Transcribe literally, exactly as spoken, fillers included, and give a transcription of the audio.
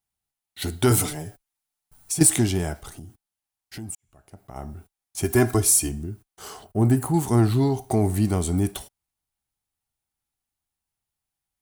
Je devrais. C'est ce que j'ai appris. Je ne suis pas capable. C'est impossible. On découvre un jour qu'on vit dans un étroit